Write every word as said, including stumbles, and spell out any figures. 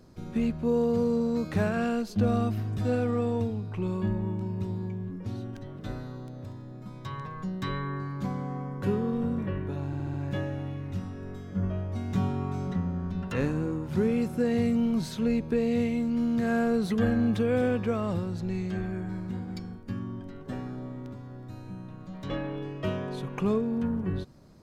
People cast off their old clothes. Goodbye. Everything's sleeping as winter draws near. So close